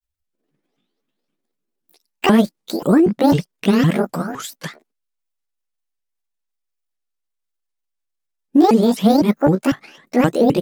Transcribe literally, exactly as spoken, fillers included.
Kaikki on pelkkää rukousta. neljäs heinäkuuta tuhatyhdeksänsataayhdeksänkymmentäkolme